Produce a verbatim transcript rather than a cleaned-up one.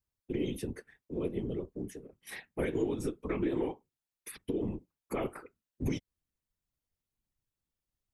рейтинг Владимира Путина. Поэтому вот проблема в том, как вы